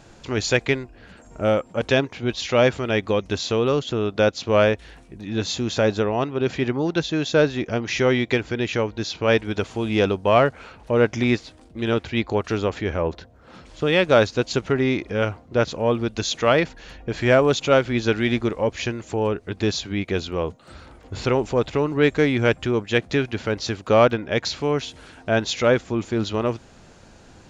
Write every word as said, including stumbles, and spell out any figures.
It's my second uh, attempt with Strife when I got the solo, so that's why the suicides are on. But if you remove the suicides, you, I'm sure you can finish off this fight with a full yellow bar, or at least, you know, three quarters of your health. So yeah guys, that's a pretty uh, that's all with the Strife. If you have a Strife, he's a really good option for this week as well. Thro for Thronebreaker, you had two objectives, Defensive Guard and X-Force, and Strife fulfills one of